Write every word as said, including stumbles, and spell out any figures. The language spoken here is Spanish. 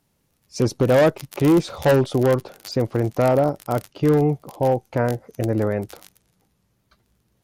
Se esperaba que Chris Holdsworth se enfrentara a Kyung Ho Kang en el evento.